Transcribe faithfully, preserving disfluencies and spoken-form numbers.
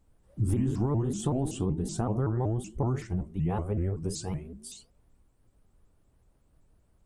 This road is also the southernmost portion of the Avenue of the Saints.